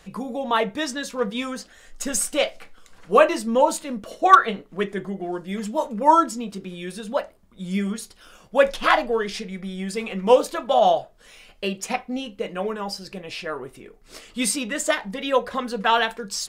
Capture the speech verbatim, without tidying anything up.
Google My Business reviews to stick. What is most important with the Google reviews? What words need to be used? Is what used? What categories should you be using? And most of all, a technique that no one else is going to share with you. You see, this video comes about after